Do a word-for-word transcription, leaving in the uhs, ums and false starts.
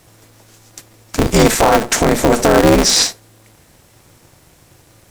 E five twenty-four thirties.